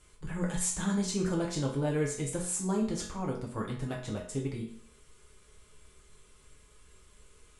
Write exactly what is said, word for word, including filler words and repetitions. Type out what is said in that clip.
Her astonishing collection of letters is the slightest product of her intellectual activity.